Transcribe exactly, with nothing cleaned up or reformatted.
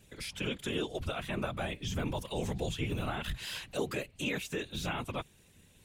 structureel op de agenda bij Zwembad Overbos hier in Den Haag. Elke eerste zaterdag